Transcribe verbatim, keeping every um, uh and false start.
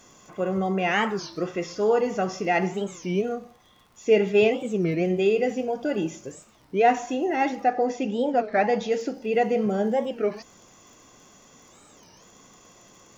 Foram nomeados professores, auxiliares de ensino, serventes e merendeiras e motoristas. E assim, né, a gente está conseguindo a cada dia suprir a demanda de professores